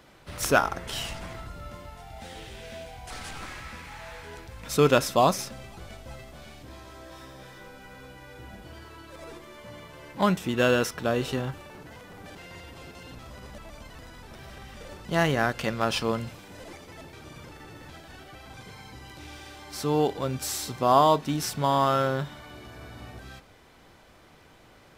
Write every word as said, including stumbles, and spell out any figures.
Zack. So, das war's. Und wieder das gleiche. Ja, ja, kennen wir schon. So, und zwar diesmal...